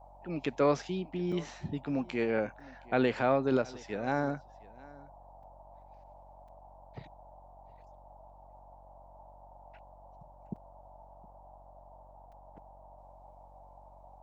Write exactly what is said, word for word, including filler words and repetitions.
como que todos hippies y como que alejados de la sociedad.